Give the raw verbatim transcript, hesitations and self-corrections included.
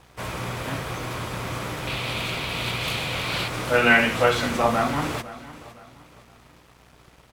Are there any questions on that one?